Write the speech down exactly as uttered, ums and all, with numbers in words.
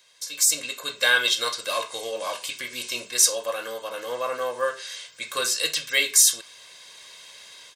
Fixing liquid damage, not with alcohol. I'll keep repeating this over and over and over and over because it breaks with